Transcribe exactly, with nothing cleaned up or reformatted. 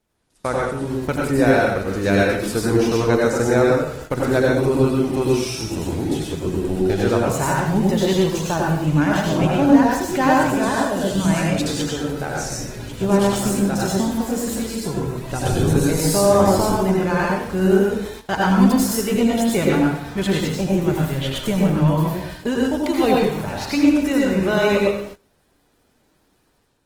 De facto, partilhar, partilhar, sabemos que a Gata Assanhada, partilhar com todos, todos os ouvintes, com todo o público em geral. Mas muita gente gostava de mais, não é? Quando se casadas, não é? Estas coisas. Eu acho que sim, vocês vão fazer isso tudo. Só, só lembrar que há muito que se diga neste tema. Meus queridos, é uma vez, tema novo. O que veio por trás? Quem é que teve a ideia?